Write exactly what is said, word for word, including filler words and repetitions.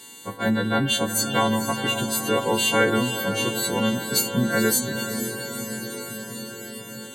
Eine Landschaftsplanung abgestützte Ausscheidung von Schutzzonen ist unerlässlich.